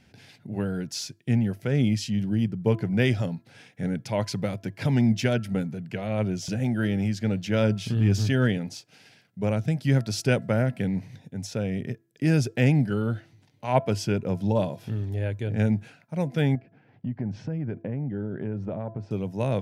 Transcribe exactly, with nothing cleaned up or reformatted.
where it's in your face, you read the book of Nahum, and it talks about the coming judgment, that God is angry and he's going to judge mm-hmm. the Assyrians. But I think you have to step back and, and say, is anger opposite of love? Mm, yeah, good. And I don't think you can say that anger is the opposite of love.